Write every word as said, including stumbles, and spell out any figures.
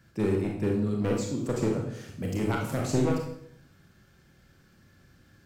det er et, noget Mads ud fortæller, men det er langt fra sikkert.